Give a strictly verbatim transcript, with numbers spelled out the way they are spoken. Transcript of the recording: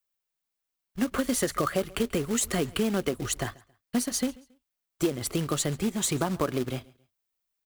No puedes escoger qué te gusta y qué no te gusta. ¿Es así? Tienes cinco sentidos y van por libre.